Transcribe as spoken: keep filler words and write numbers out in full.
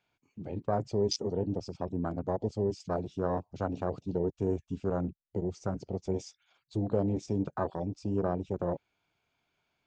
weltweit so ist oder eben, dass es halt in meiner Bubble so ist, weil ich ja wahrscheinlich auch die Leute, die für einen Bewusstseinsprozess zugänglich sind, auch anziehe, weil ich ja da